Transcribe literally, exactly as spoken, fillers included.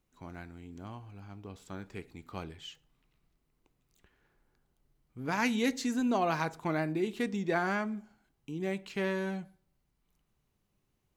کنن و اینا، حالا هم داستان تکنیکالش. و یه چیز ناراحت کننده ای که دیدم اینه که